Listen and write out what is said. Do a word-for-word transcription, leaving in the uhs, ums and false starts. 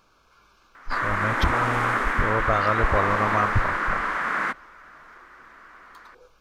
خونتون برو بغل بالون من پارک کن.